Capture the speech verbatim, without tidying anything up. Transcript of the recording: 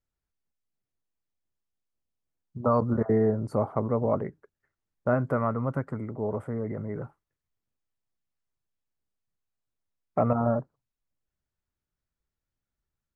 دبلن صح، برافو عليك. لا انت معلوماتك الجغرافية جميلة. انا